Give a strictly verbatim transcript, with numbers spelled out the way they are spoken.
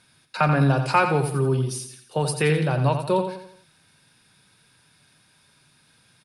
Tamen la tago fluis, poste la nokto